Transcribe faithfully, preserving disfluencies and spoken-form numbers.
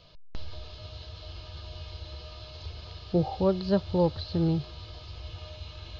уход за флоксами